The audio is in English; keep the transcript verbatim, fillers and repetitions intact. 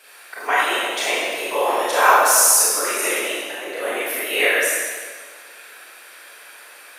Combining training people on the job is super easy to me. I've been doing it for years.